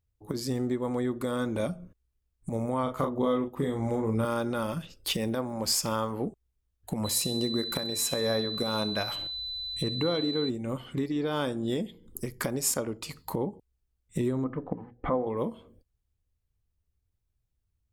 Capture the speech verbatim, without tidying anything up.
okuzimbibwa mu Uganda mu mwaka gwa lukumi mu lunaana kyenda mu musanvu ku musingi gw'ekkanisa ya Uganda. Eddwaliro lino liriraanye ekkanisa Lutikko ey'Omutukuvu Pawulo